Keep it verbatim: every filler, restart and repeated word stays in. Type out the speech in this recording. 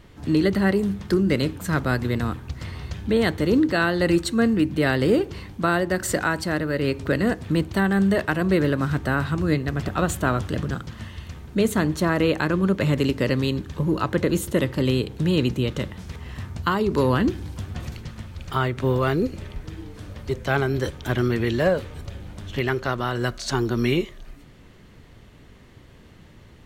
නිලධාරීන් තුන් දෙනෙක් සහභාගී වෙනවා. මේ අතරින් ගාල්ල රිච්මන්ඩ් විද්‍යාලයේ බාලදක්ෂ ආචාර්යවරයෙක් වන මෙත්තානන්ද අරඹෙවල මහතා හමු වෙන්න මට අවස්ථාවක් ලැබුණා. මේ සංචාරයේ අරමුණු පැහැදිලි කරමින් ඔහු අපට විස්තර කළේ මේ විදියට. ආයුබෝවන්. ආයුබෝවන්. මෙත්තානන්ද අරඹෙවල ශ්‍රී ලංකා බාලදක්ෂ සංගමේ